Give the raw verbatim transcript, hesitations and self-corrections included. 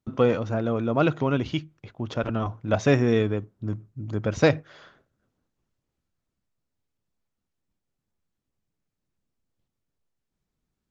puede- o sea, lo, lo malo es que vos no elegís escuchar o no, lo haces de, de, de, de per se.